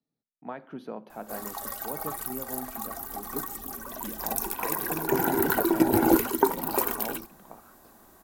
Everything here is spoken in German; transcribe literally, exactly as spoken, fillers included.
Microsoft hat eine Supporterklärung für das Produkt, die auch eigene herausgebracht.